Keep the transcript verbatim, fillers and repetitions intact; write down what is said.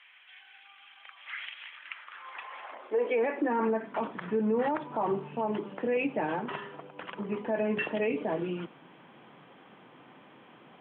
Je hebt namelijk, als de noordkant van Kreta, die Kreta, die